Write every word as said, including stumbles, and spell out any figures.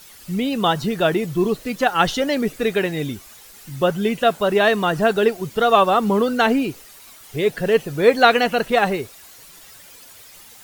मी माझी गाडी दुरुस्तीच्या आशेने मिस्त्रीकडे नेली, बदलीचा पर्याय माझ्या गळी उतरवावा म्हणून नाही. हे खरेच वेड लागण्यासारखे आहे.